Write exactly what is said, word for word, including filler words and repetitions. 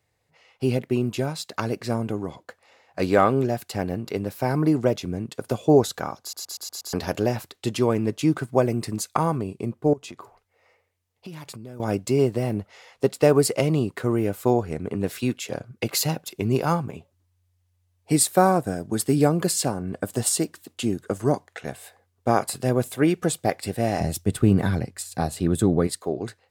He had been just Alexander Rock, a young lieutenant in the family regiment of the Horse Guards, and had left to join the Duke of Wellington's army in Portugal. He had no idea then that there was any career for him in the future except in the army. His father was the younger son of the sixth Duke of Rockcliffe, but there were three prospective heirs between Alex, as he was always called,